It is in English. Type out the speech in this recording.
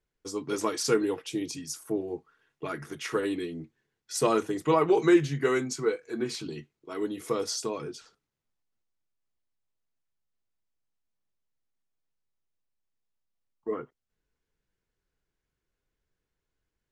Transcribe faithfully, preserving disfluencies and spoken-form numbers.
there's, there's like so many opportunities for like the training side of things. But like, what made you go into it initially, like when you first started? Right.